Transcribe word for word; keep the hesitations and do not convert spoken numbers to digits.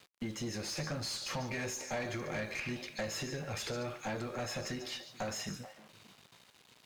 It is the second strongest hydrocyclic acid after hydroastatic acid.